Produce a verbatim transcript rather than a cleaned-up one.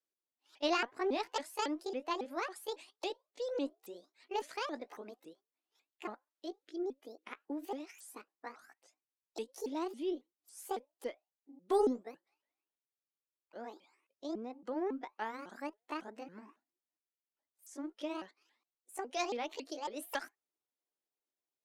Et la première personne qui est allée voir, c'est Épiméthée, le frère de Prométhée. Quand Épiméthée a ouvert sa porte et qu'il a vu cette bombe, oui, une bombe à retardement, son cœur, son cœur, il a cru qu'il allait sortir.